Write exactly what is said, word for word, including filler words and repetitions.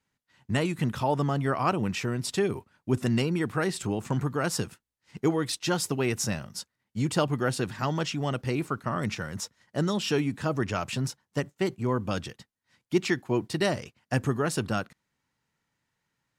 Now you can call them on your auto insurance too with the Name Your Price tool from Progressive. It works just the way it sounds. You tell Progressive how much you want to pay for car insurance, and they'll show you coverage options that fit your budget. Get your quote today at progressive dot com.